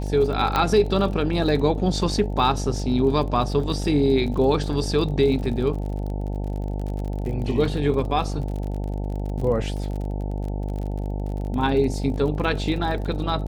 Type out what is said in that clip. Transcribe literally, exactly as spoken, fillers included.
Você usa... A azeitona pra mim ela é igual como se fosse passa, assim, uva passa. Ou você gosta ou você odeia, entendeu? Entendi. Tu gosta de uva passa? Gosto. Mas então pra ti na época do Natal